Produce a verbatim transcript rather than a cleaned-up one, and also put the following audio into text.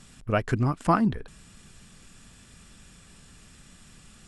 but I could not find it.